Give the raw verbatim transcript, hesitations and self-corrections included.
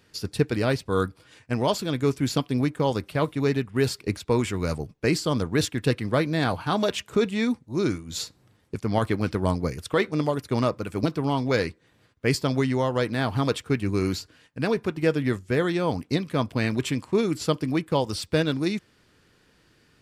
It's the tip of the iceberg. And we're also going to go through something we call the calculated risk exposure level. Based on the risk you're taking right now, how much could you lose if the market went the wrong way? It's great when the market's going up, but if it went the wrong way, based on where you are right now, how much could you lose? And then we put together your very own income plan, which includes something we call the spend and leave.